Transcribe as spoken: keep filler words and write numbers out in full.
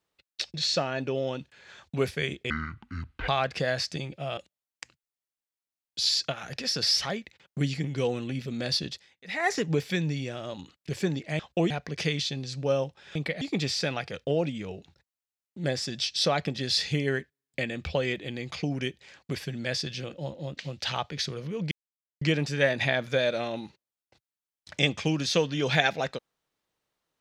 signed on with a, a podcasting, uh, uh, I guess a site where you can go and leave a message. It has it within the um within the or application as well. You can just send like an audio message, so I can just hear it and then play it and include it within the message on on, on topics. So we'll get, get into that and have that um included, so that you'll have like a